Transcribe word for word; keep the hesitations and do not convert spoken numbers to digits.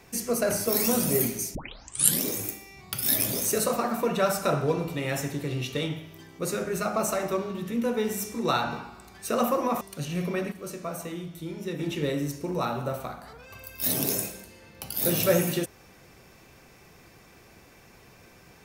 esse processo algumas vezes. Se a sua faca for de aço carbono, que nem essa aqui que a gente tem, você vai precisar passar em torno de trinta vezes por lado. Se ela for uma, a gente recomenda que você passe aí quinze a vinte vezes por lado da faca. Então a gente vai repetir